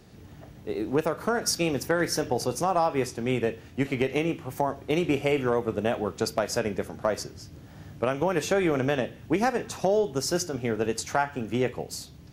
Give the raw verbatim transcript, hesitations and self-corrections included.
With our current scheme, it's very simple, so it's not obvious to me that you could get any, perform any behavior over the network just by setting different prices. But I'm going to show you in a minute, we haven't told the system here that it's tracking vehicles.